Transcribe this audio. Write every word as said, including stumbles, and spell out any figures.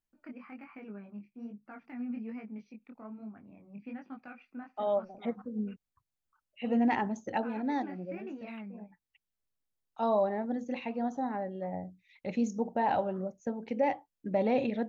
دي حاجة حلوة يعني، في بتعرفي تعملي فيديوهات مش تيك توك عموما، يعني في ناس ما بتعرفش تمثل اه اصلا. بحب بحب ان انا امثل قوي، يعني بتعرفي انا لما تمثلي بنزل يعني؟ حاجه. اه انا لما بنزل حاجه مثلا على ال- الفيسبوك بقى او الواتساب وكده، بلاقي رد